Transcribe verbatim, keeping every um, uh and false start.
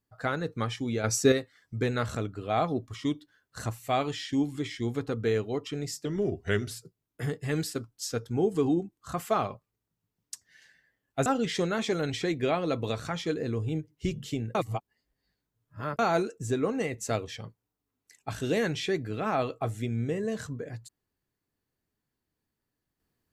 כאן את מה שהוא יעשה בנחל גרר, הוא פשוט חפר שוב ושוב את הבארות שנסתמו, הם, הם סתמו והוא חפר. אז הראשונה של אנשי גרר לברכה של אלוהים היא קנאה, אבל זה לא נעצר שם. אחרי אנשי גרר, אבימלך בעצמו